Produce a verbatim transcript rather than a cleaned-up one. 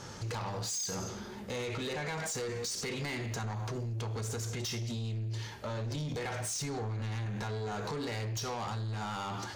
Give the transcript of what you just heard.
caos, e le ragazze sperimentano appunto questa specie di uh, liberazione dal collegio alla